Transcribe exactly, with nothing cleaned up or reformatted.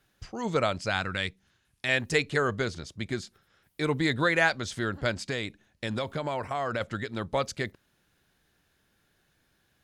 prove it on Saturday and take care of business, because it'll be a great atmosphere in Penn State, and they'll come out hard after getting their butts kicked.